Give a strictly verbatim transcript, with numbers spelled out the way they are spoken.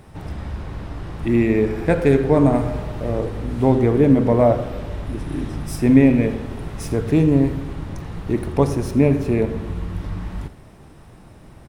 И эта икона долгое время была семейной святыней, и после смерти